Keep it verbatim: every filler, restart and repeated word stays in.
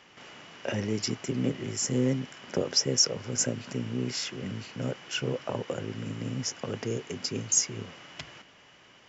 A legitimate reason to obsess over something which will not throw out a remaining order against you.